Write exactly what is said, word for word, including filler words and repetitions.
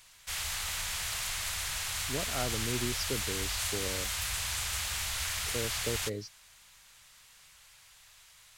What are the movie slippers for Claire Stopes?